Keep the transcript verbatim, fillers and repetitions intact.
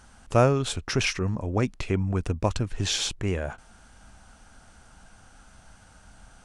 Though Sir Tristram awaked him with the butt of his spear.